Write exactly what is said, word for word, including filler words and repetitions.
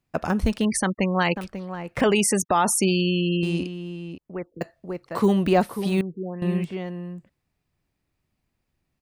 I'm thinking something like something like Khalees's Bossy with the, with the cumbia, cumbia fusion.